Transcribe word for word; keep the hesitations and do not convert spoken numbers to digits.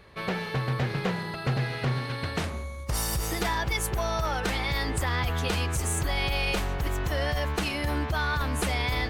Love is war and I came to slay with perfume bombs and